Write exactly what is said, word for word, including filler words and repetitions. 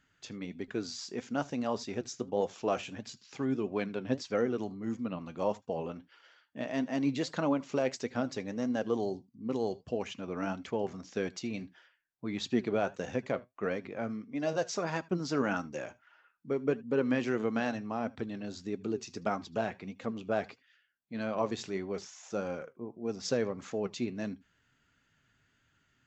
to me, because if nothing else, he hits the ball flush and hits it through the wind and hits very little movement on the golf ball. And and and he just kind of went flagstick hunting. And then that little middle portion of the round, twelve and thirteen, where you speak about the hiccup, Greg, um, you know, that sort of happens around there. But but but a measure of a man, in my opinion, is the ability to bounce back. And he comes back, you know, obviously with uh, with a save on fourteen. Then